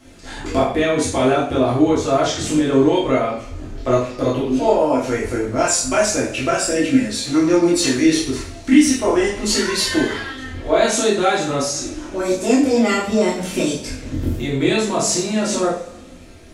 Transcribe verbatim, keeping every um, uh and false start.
Papel espalhado pela rua, você acha que isso melhorou para todo mundo? Oh, foi, foi bastante, bastante mesmo. Não deu muito serviço, principalmente no serviço público. Qual é a sua idade, Dona Cecília? oitenta e nove anos feito. E mesmo assim a senhora